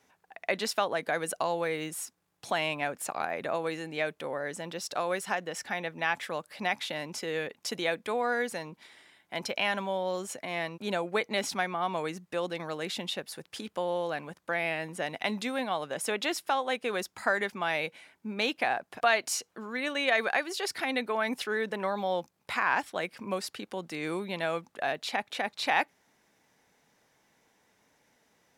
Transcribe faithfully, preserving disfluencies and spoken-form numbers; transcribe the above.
I just felt like I was always playing outside, always in the outdoors, and just always had this kind of natural connection to to the outdoors and and to animals, and, you know, witnessed my mom always building relationships with people and with brands and, and doing all of this. So it just felt like it was part of my makeup. But really, I, I was just kind of going through the normal path like most people do, you know, uh, check, check, check.